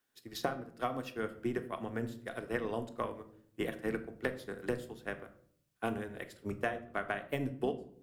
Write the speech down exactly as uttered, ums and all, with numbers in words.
Dus die we samen met de traumachirurg bieden voor allemaal mensen die uit het hele land komen, die echt hele complexe letsels hebben aan hun extremiteiten, waarbij en het bot